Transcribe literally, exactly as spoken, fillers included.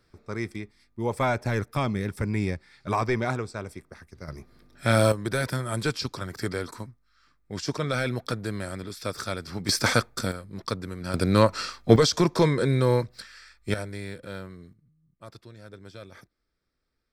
الطريفي بوفاة هاي القامة الفنية العظيمة. أهلا وسهلا فيك بحكي ثاني. آه بداية عن جد شكرا كتير لكم، وشكرا لهاي المقدمة عن الأستاذ خالد، هو بيستحق مقدمة من هذا النوع، وبشكركم إنه يعني أعطتوني هذا المجال لحتى